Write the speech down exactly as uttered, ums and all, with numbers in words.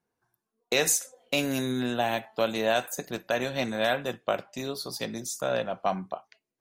Es en la actualidad secretario general del Partido Socialista de La Pampa.